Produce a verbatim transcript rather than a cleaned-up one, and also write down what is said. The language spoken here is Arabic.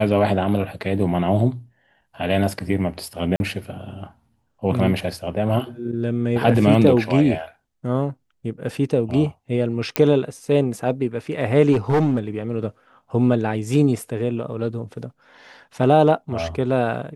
كذا واحد عملوا الحكاية دي ومنعوهم، هلاقي ناس كتير ما بتستخدمش، فهو كمان ل- مش هيستخدمها لما يبقى لحد ما فيه ينضج شوية توجيه. يعني. اه، يبقى فيه توجيه. اه. هي المشكلة الأساسية إن ساعات بيبقى فيه أهالي هم اللي بيعملوا ده، هم اللي عايزين يستغلوا أولادهم في ده. فلا لا، اه. مشكلة